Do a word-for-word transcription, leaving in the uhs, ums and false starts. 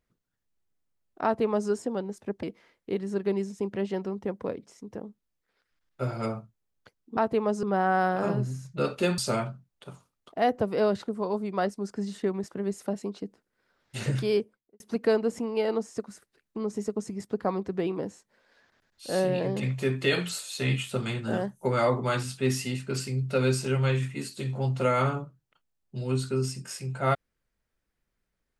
Ah, tem umas duas semanas pra... pe- Eles organizam sempre a agenda um tempo antes, então. Aham. Ah, tem umas... Ah, Mas... dá tempo, sabe? Tá. É, tá- eu acho que eu vou ouvir mais músicas de filmes pra ver se faz sentido. É que, explicando assim, eu não sei se eu, cons- não sei se eu consegui explicar muito bem, mas... Sim, É, tem que ter tempo suficiente também, né? é, Como é algo mais específico, assim, talvez seja mais difícil tu encontrar músicas assim que se encaixem.